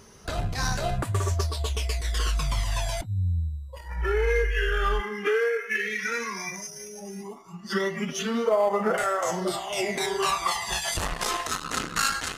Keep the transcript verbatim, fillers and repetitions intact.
Temperature of an animal.